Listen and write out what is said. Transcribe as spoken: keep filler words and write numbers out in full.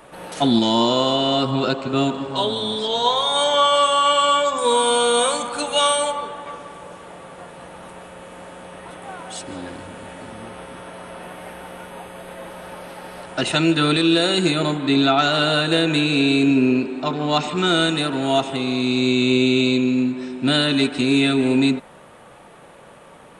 الله أكبر الله أكبر. بسم الله. الحمد لله رب العالمين الرحمن الرحيم مالك يوم الدين.